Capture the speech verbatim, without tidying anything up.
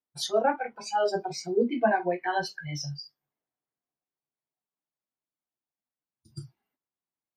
la sorra per passar desapercebut i per aguaitar les preses.